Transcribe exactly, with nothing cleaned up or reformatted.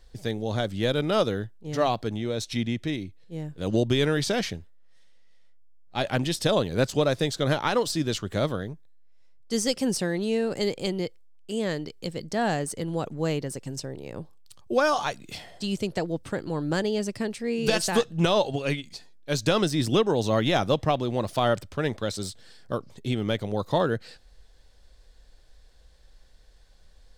thing, we'll have yet another yeah. drop in U S G D P. Yeah. That we'll be in a recession. I, I'm just telling you, that's what I think is going to happen. I don't see this recovering. Does it concern you? And and and if it does, in what way does it concern you? Well, I do you think that we'll print more money as a country? That's that- the, no. As dumb as these liberals are, yeah, they'll probably want to fire up the printing presses or even make them work harder.